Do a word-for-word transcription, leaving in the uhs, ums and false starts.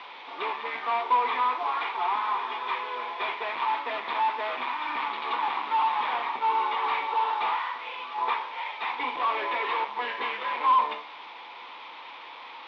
Tú sabes que yo fui primero.